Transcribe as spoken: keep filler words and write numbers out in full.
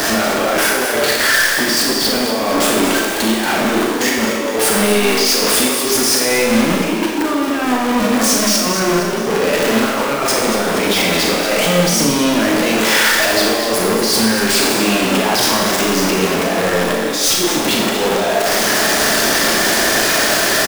Now, I feel like we still spend a lot on the average for me still feels the same. No, no, it's not something that I'm not talking about big changes, but I am seeing, I think, as well as the listeners, the gas pump is getting better. Super people that